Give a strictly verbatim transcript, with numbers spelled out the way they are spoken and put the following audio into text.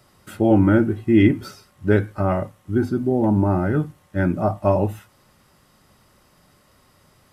Formed hips that are visible a mile and a half.